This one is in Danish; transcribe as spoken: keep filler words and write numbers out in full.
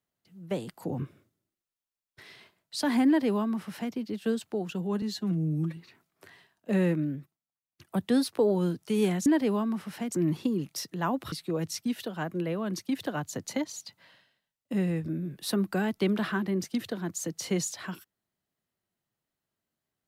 vakuum, så handler det jo om at få fat i det dødsbo så hurtigt som muligt. Øhm, og dødsboet, det er, handler det jo om at få fat i en helt lavpris, jo, at skifteretten laver en skifteretsattest, øhm, som gør, at dem, der har den skifteretsattest, har